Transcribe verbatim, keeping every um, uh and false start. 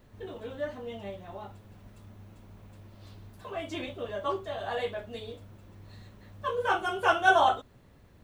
หนูไม่รู้จะทำยังไงแล้วอะทำไมชีวิตหนูจะต้องเจออะไรแบบนี้ซ้ำๆๆๆตลอด